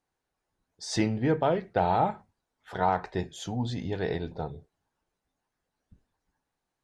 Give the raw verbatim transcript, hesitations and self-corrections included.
Sind wir bald da? fragte Susi ihre Eltern.